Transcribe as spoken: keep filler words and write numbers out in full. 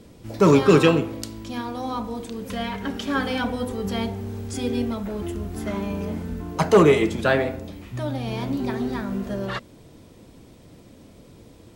倒位各种哩。行路也无自在，啊，徛咧也无自在，坐咧嘛无自在。啊，倒咧会自在咩？倒咧安尼痒痒的。